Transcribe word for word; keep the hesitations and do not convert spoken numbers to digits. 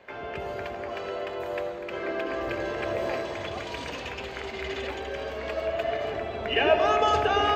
山本